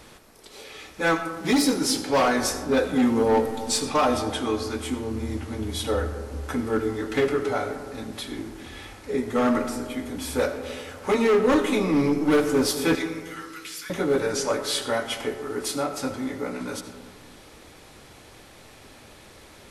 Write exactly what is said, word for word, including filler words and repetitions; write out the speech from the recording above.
Now, these are the supplies that you will, supplies and tools that you will need when you start converting your paper pattern into a garment that you can fit. When you're working with this fitting garment, think of it as like scratch paper. It's not something you're going to necessarily